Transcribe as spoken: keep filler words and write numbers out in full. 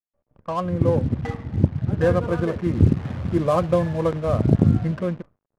కాలనీలో పేద ప్రజలకి ఈ లాక్డౌన్ మూలంగా ఇంట్లో